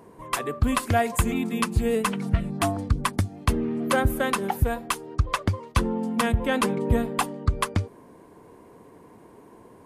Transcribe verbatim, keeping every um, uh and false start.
I dey preach like T D J. Fair, fair, fair.